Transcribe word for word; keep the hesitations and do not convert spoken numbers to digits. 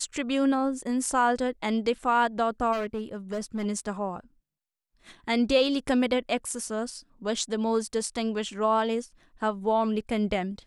tribunals insulted and defied the authority of Westminster Hall, and daily committed excesses which the most distinguished royalists have warmly condemned.